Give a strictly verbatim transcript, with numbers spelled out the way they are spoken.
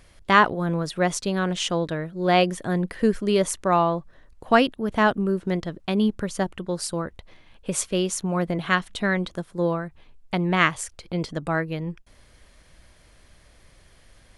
That one was resting on a shoulder, legs uncouthly asprawl, quite without movement of any perceptible sort, his face more than half turned to the floor, and masked into the bargain.